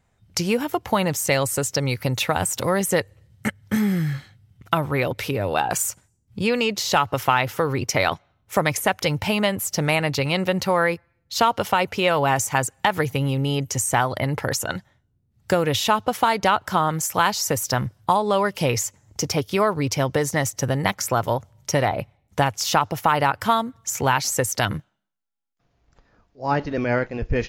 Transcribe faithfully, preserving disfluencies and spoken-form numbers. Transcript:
Do you have a point of sale system you can trust, or is it a real P O S? You need Shopify for retail. From accepting payments to managing inventory, Shopify P O S has everything you need to sell in person. Go to shopify.com slash system, all lowercase, to take your retail business to the next level today. That's shopify.com slash system. Why did American officials